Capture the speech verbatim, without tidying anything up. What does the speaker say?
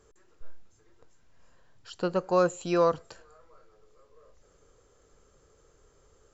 что такое фьорд